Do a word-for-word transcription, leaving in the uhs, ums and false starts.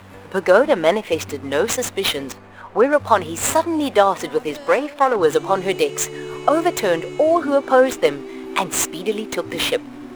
Pagoda manifested no suspicions, whereupon he suddenly darted with his brave followers upon her decks, overturned all who opposed them, and speedily took the ship.